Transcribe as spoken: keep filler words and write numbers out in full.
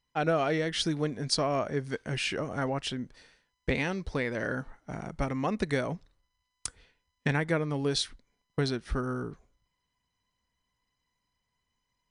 I know. I actually went and saw a, a show. I watched a band play there uh, about a month ago, and I got on the list. Was it for